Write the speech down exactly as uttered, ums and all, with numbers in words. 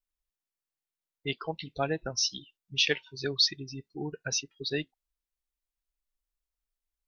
Et quand il parlait ainsi, Michel faisait hausser les épaules assez prosaïquement.